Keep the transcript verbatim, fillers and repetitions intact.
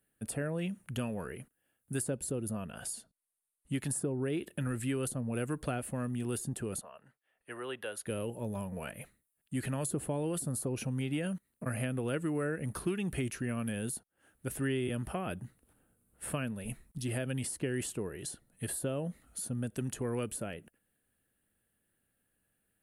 monetarily, don't worry. This episode is on us. You can still rate and review us on whatever platform you listen to us on. It really does go a long way. You can also follow us on social media. Our handle everywhere, including Patreon, is the three a.m. pod. Finally, do you have any scary stories? If so, submit them to our website.